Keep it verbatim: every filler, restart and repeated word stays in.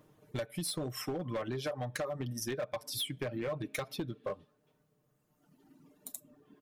La cuisson au four doit légèrement caraméliser la partie supérieure des quartiers de pomme.